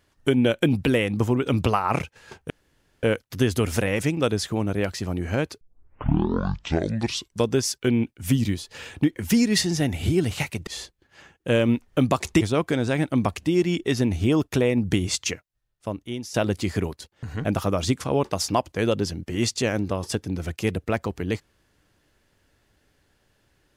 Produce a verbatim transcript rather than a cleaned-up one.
Een, uh, een blijn, bijvoorbeeld een blaar. Uh, dat is door wrijving, dat is gewoon een reactie van je huid. Anders. Dat is een virus. Nu, virussen zijn hele gekke dus. Um, een bacterie, je zou kunnen zeggen, een bacterie is een heel klein beestje. Van één celletje groot. Uh-huh. En dat je daar ziek van wordt, dat snapt. Hè. Dat is een beestje en dat zit in de verkeerde plek op je lichaam.